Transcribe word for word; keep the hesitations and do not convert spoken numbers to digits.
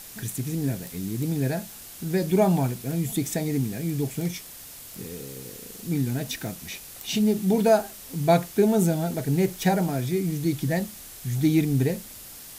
kırk sekiz milyardan elli yedi milyara ve duran varlıklarına yüz seksen yedi milyara yüz doksan üç e, milyona çıkartmış. Şimdi burada baktığımız zaman bakın net kar marjı yüzde ikiden yüzde yirmi bire